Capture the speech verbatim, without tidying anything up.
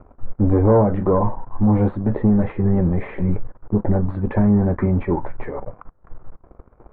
Wywołać go może zbytnie nasilenie myśli lub nadzwyczajne napięcie uczuciowe.